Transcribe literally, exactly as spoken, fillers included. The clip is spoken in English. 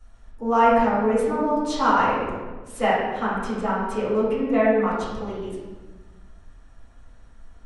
Like a reasonable child, said Humpty Dumpty, looking very much pleased.